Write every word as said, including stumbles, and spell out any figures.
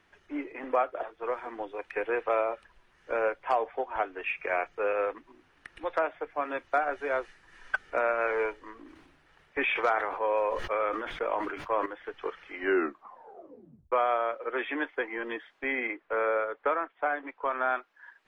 این باید از راه مذاکره و توافق حلش کرد. متاسفانه بعضی از کشورها مثل آمریکا، مثل ترکیه و رژیم صهیونیستی دارن سعی میکنن